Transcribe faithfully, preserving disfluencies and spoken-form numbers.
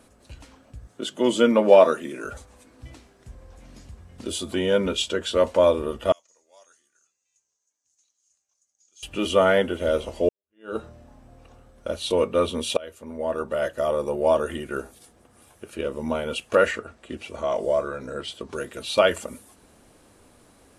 This goes in the water heater. This is the end that sticks up out of the top of the water heater. It's designed, it has a hole here. That's so it doesn't siphon water back out of the water heater. If you have a minus pressure, keeps the hot water in there. It's to break a siphon.